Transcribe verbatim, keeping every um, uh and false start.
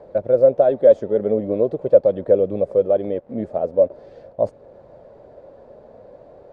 reprezentáljuk. Első körben úgy gondoltuk, hogy hát adjuk elő a Dunaföldvári műfázban. Azt